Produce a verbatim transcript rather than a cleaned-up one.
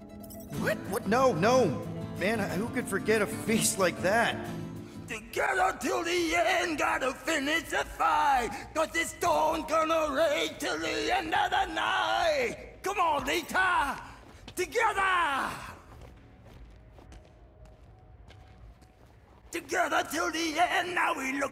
What? What? No, no. Man, who could forget a feast like that? Together till the end, gotta finish the fight. Cause this storm gonna rage till the end of the night. Come on, Lita! Together! Together till the end, now we look